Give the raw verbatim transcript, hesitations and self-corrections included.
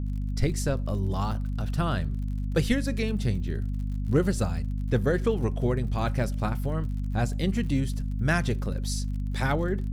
takes up a lot of time. But here's a game changer. Riverside, the virtual recording podcast platform, has introduced Magic Clips, powered